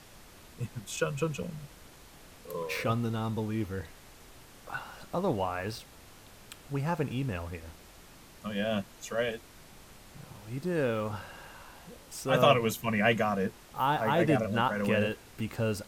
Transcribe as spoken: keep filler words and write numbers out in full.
Shun, shun, shun. Oh. Shun the non-believer. Otherwise, we have an email here. Oh, yeah, that's right. We do. So I thought it was funny. I got it. I, I, I, I did not right get it because